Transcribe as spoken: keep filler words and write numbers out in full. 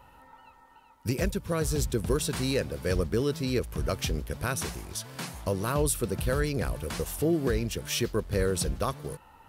The Enterprise's diversity and availability of production capacities allows for the carrying out of the full range of ship repairs and dock work